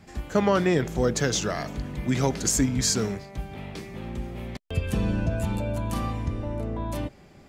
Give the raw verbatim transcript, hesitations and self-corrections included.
Come on in for a test drive. We hope to see you soon.